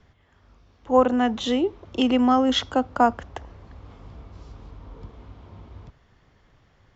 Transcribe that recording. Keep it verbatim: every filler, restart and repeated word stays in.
порно джи или малышка как ты